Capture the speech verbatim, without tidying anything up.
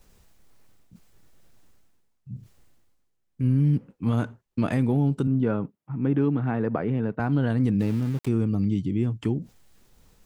Ừ, mà mà em cũng không tin giờ mấy đứa mà hai lẻ bảy hay là tám nó ra nó nhìn em nó, nó kêu em làm gì chị biết không chú?